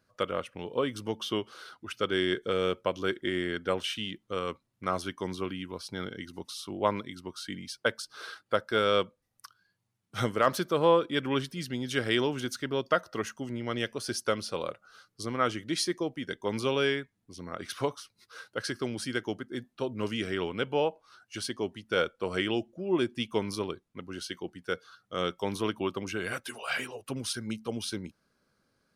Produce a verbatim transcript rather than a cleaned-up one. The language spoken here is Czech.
Tady až mluvil o Xboxu, už tady uh, padly i další uh, názvy konzolí, vlastně Xbox One, Xbox Series X, tak uh, v rámci toho je důležitý zmínit, že Halo vždycky bylo tak trošku vnímaný jako system seller. To znamená, že když si koupíte konzoli, to znamená Xbox, tak si k tomu musíte koupit i to nový Halo, nebo že si koupíte to Halo kvůli té konzoli, nebo že si koupíte uh, konzoli kvůli tomu, že je, ty vole, Halo, to musím mít, to musím mít.